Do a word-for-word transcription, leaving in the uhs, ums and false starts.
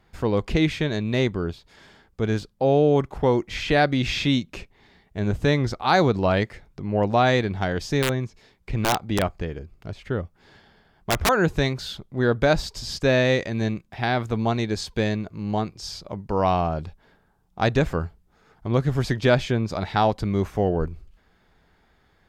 for location and neighbors, but is old, quote, shabby chic, and the things I would like, the more light and higher ceilings, cannot be updated. That's true. My partner thinks we are best to stay and then have the money to spend months abroad. I differ. I'm looking for suggestions on how to move forward.